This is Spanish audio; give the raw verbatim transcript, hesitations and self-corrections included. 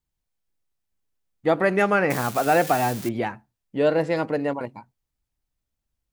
Yo aprendí a manejar, para darle para adelante y ya. Yo recién aprendí a manejar.